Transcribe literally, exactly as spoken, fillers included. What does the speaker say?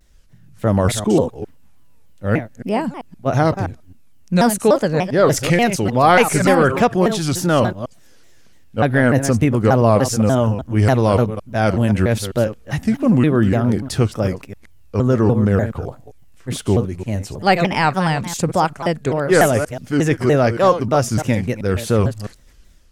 from our school. All right? Yeah. What happened? No school today. Yeah, it was canceled. Why? Because there were a couple inches of snow. Now, granted, some people got a lot of snow. We had a lot of bad wind drifts, but I think when we were young, it took like a literal miracle for school to be canceled. Like an avalanche to block the doors. Yeah, like physically, like, oh, the buses can't get there, so